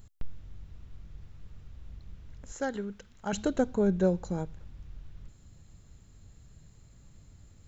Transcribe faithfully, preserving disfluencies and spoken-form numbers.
салют а что такое del club